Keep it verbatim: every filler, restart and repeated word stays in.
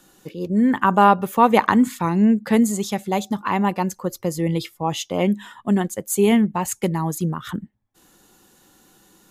reden. Aber bevor wir anfangen, können Sie sich ja vielleicht noch einmal ganz kurz persönlich vorstellen und uns erzählen, was genau Sie machen.